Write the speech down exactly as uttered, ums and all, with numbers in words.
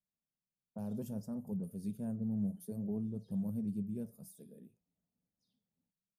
فرداش اصلا خدافزی کردیم و محسن قول داد تا ماه دیگه بیاد خواستگاری.